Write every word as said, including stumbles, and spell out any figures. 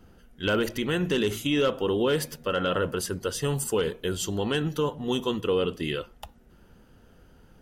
La vestimenta elegida por West para la representación fue, en su momento, muy controvertida.